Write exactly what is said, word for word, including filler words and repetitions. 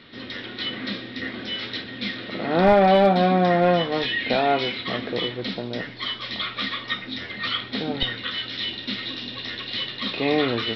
Oh my god, this might go over ten minutes. God. Game is